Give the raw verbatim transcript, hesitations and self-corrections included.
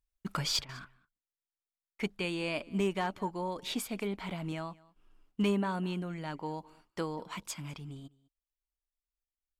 것이라. 그때에 내가 보고 희색을 바라며 내 마음이 놀라고 또 화창하리니